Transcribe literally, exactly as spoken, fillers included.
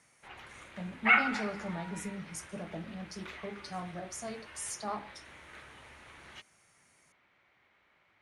An evangelical magazine has put up an anti-Hopetown website, Stopped!